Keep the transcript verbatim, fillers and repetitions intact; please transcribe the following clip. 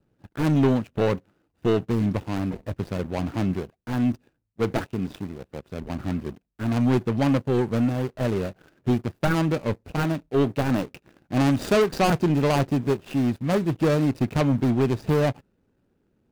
and Launchpod for being behind episode one hundred. And we're back in the studio for episode one hundred. And I'm with the wonderful Renee Elliott, who's the founder of Planet Organic. And I'm so excited and delighted that she's made the journey to come and be with us here.